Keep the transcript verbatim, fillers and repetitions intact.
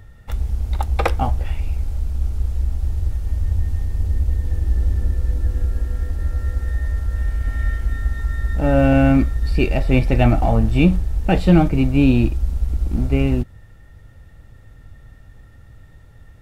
Okay. Uh, sì, adesso Instagram oggi. Poi ci sono anche di, di del